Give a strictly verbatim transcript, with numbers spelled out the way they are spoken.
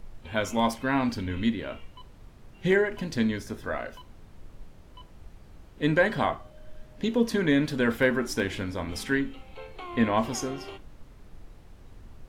has lost ground to new media. Here it continues to thrive. In Bangkok, people tune in to their favorite stations on the street, in offices,